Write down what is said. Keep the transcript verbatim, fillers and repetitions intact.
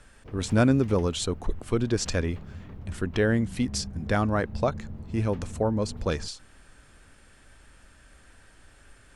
There was none in the village so quick-footed as Teddy, and for daring feats and downright pluck, he held the foremost place.